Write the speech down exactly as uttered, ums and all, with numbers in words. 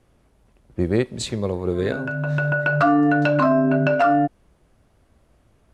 Wie weet, misschien wel over de wereld.